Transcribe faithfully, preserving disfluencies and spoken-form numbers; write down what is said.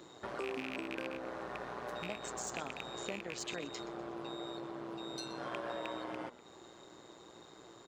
Next stop, Center Street.